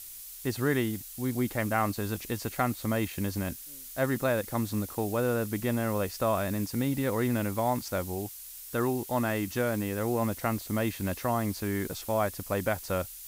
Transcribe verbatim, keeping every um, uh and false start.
it's really, we, we came down to, it's a, it's a transformation, isn't it? Mm. Every player that comes on the call, whether they're a beginner or they start at an intermediate or even an advanced level, they're all on a journey, they're all on a transformation. They're trying to aspire to play better